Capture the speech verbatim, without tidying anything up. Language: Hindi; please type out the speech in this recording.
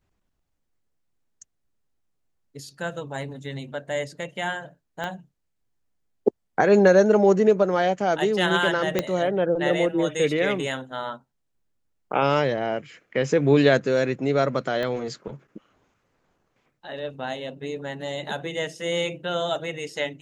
इसका तो भाई मुझे नहीं पता है, इसका क्या था? अरे नरेंद्र मोदी ने बनवाया था, अभी अच्छा उन्हीं के हाँ, नाम पे तो नरे, है, नरेंद्र नरेंद्र मोदी मोदी स्टेडियम। स्टेडियम, हाँ। हाँ यार, कैसे भूल जाते हो यार, इतनी बार बताया हूँ इसको। अरे भाई, अभी मैंने अभी जैसे एक अभी रिसेंट